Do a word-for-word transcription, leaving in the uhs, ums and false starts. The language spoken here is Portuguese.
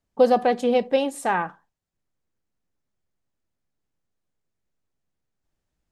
Coisa para te repensar.